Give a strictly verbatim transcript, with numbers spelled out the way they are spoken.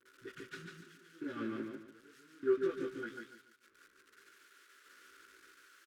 Généralement, l'auteur de